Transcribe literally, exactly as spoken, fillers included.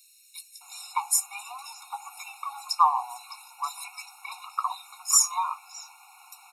as names of the people involved were very difficult to pronounce.